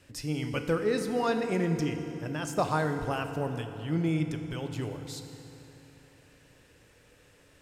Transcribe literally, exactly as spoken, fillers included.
team, but there is one in Indeed, and that's the hiring platform that you need to build yours.